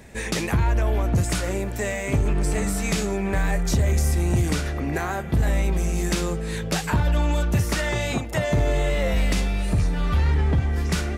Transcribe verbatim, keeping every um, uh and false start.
And I don't want the same things as you. Not chasing you, I'm not blaming you, but I don't want the same things.